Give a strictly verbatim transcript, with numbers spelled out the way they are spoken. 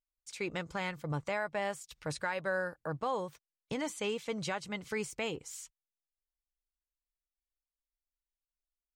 treatment plan from a therapist, prescriber, or both in a safe and judgment-free space.